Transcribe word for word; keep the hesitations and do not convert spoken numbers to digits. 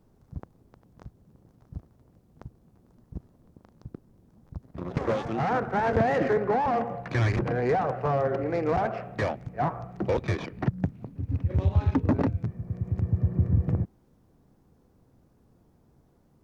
I'm trying to answer him. Go on. Can I get... Uh, yeah, for, you mean lunch? Yeah. Yeah. Okay, sir.